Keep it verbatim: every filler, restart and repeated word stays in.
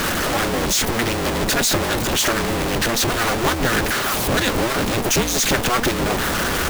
I was reading the New Testament and started reading the New Testament, and I wondered what it was. Jesus kept talking about